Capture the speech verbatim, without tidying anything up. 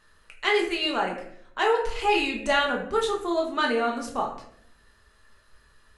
Anything you like. I will pay you down a bushel full of money on the spot.